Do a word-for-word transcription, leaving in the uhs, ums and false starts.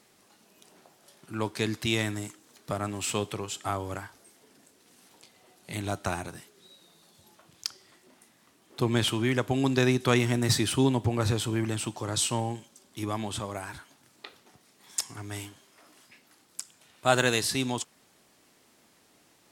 lo que Él tiene para nosotros ahora, en la tarde. Tome su Biblia, ponga un dedito ahí en Génesis uno, póngase su Biblia en su corazón y vamos a orar. Amén. Padre, decimos